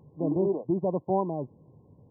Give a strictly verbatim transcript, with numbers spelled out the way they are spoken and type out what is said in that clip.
Then this, these are the formats